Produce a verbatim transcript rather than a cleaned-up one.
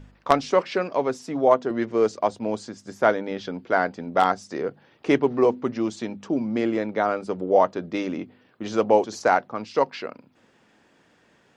Construction of a seawater reverse osmosis desalination plant in Bastia, capable of producing two million gallons of water daily, which is about to start construction.